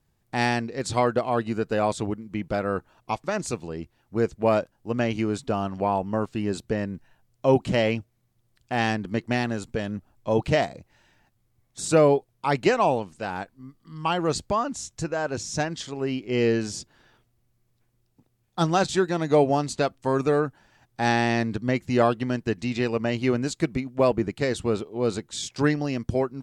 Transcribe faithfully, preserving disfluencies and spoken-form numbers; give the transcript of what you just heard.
And it's hard to argue that they also wouldn't be better offensively with what LeMahieu has done, while Murphy has been okay and McMahon has been okay. So I get all of that. My response to that essentially is, unless you're going to go one step further and make the argument that D J LeMahieu, and this could be well be the case, was was extremely important